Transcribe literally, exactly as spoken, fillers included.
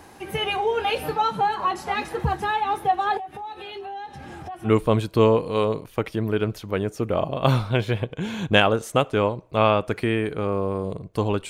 Die C D U nächste Woche als stärkste Partei aus der Wahl hervorgehen wird. Doufám, že to uh, fakt těm lidem třeba něco dá. že... Ne, ale snad jo. A taky uh, tohle